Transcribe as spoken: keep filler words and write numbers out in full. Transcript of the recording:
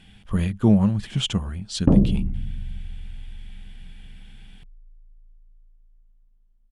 "Pray go on with your story," said the king.